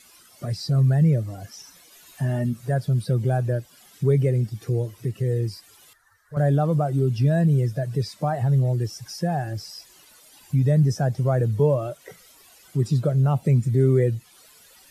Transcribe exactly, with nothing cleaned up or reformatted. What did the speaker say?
by so many of us. And that's why I'm so glad that we're getting to talk, because what I love about your journey is that despite having all this success, you then decide to write a book, which has got nothing to do with